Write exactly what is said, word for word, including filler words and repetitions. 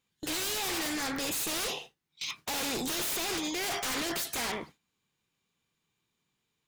Grièvement blessée, elle décède le à l'hôpital.